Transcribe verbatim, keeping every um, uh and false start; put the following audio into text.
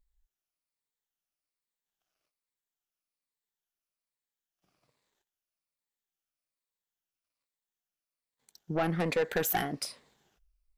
one hundred percent.